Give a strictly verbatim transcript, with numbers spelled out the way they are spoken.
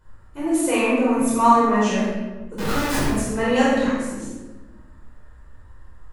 And the same, though in smaller measure, with the consequence of many other taxes.